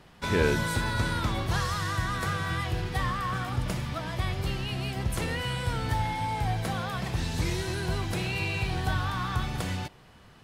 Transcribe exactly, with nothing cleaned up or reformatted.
kids.